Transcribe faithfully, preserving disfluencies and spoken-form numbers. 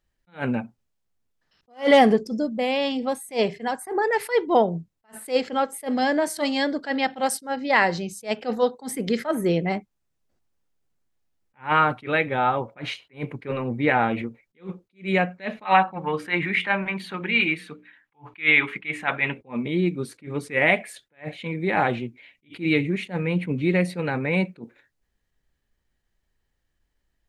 Ana, Oi, Leandro, tudo bem? E você? Final de semana foi bom. Passei final de semana sonhando com a minha próxima viagem, se é que eu vou conseguir fazer, né? ah, que legal, faz tempo que eu não viajo. Eu queria até falar com você justamente sobre isso, porque eu fiquei sabendo com amigos que você é expert em viagem e queria justamente um direcionamento